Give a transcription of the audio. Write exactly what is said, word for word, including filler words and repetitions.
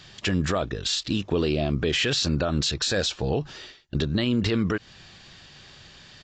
and druggist, equally ambitious and unsuccessful, and had named him